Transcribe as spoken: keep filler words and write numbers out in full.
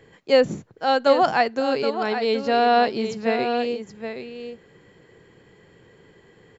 Yes, uh, the work I do in my major is very